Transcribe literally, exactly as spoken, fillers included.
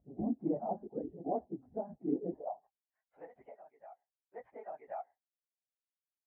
You once again ask the question, what exactly is love? So let us again talk it out. Let's take our guitar.